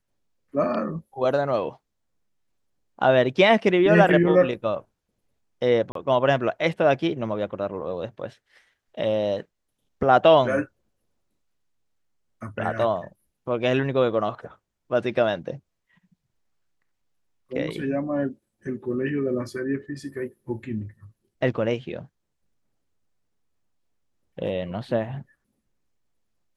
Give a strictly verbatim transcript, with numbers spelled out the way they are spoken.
Claro. Jugar de nuevo. A ver, ¿quién escribió ¿Quién La escribió la... República? Eh, po- como por ejemplo, esto de aquí, no me voy a acordar luego después. Eh, Platón, Real? Ah, Platón, espérate. porque es el único que conozco, básicamente. ¿Cómo se Ok. llama el, el colegio de la serie física y- o química? El colegio. Eh, no sé.